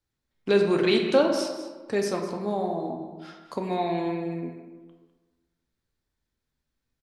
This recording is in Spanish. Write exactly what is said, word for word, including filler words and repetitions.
Los burritos, que son como, como un-